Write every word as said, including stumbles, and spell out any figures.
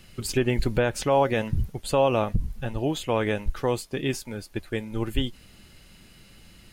Routes leading to Bergslagen, Uppsala, and Roslagen cross the isthmus between Norrvik